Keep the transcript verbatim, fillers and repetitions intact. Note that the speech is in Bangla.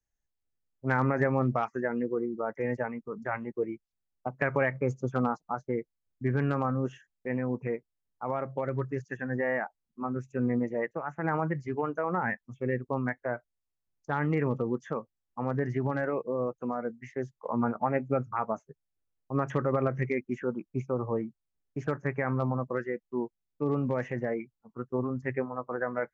মানে আমরা যেমন বাসে জার্নি করি বা ট্রেনে জার্নি জার্নি করি, একটার পর একটা স্টেশন আসে, বিভিন্ন মানুষ ট্রেনে উঠে, আবার পরবর্তী স্টেশনে যায় মানুষজন নেমে যায়। তো আসলে আমাদের জীবনটাও না আসলে এরকম একটা জার্নির মতো, বুঝছো? আমাদের জীবনেরও আহ, তোমার বিশেষ ক- মানে অনেকগুলো ধাপ আছে। আমরা ছোটবেলা থেকে কিশোর কিশোর হই, কিশোর থেকে আমরা মনে করো যে একটু তরুণ বয়সে যাই, তারপরে তরুণ থেকে মনে করো যে আমরা